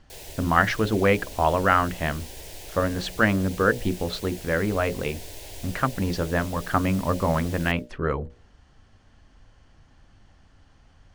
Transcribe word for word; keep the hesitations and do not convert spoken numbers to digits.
The marsh was awake all around him, for in the spring the bird people sleep very lightly, and companies of them were coming or going the night through.